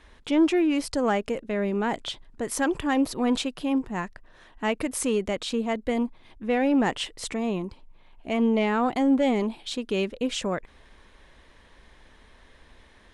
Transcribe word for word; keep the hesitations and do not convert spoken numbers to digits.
Ginger used to like it very much, but sometimes when she came back, I could see that she had been very much strained, and now and then she gave a short